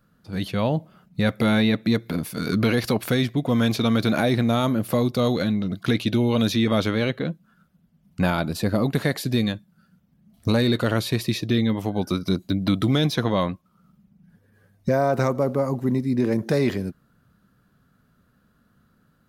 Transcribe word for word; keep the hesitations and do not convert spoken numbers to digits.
Weet je wel? Je hebt, uh, je hebt, je hebt berichten op Facebook waar mensen dan met hun eigen naam en foto en dan klik je door en dan zie je waar ze werken. Nou, dat zeggen ook de gekste dingen. Lelijke, racistische dingen bijvoorbeeld. Dat, dat, dat, dat doen mensen gewoon. Ja, het houdt blijkbaar ook weer niet iedereen tegen.